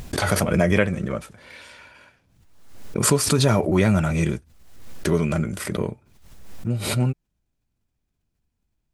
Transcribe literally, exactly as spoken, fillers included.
高さまで投げられないんで、まず。そうするとじゃあ親が投げるってことになるんですけど、もうほん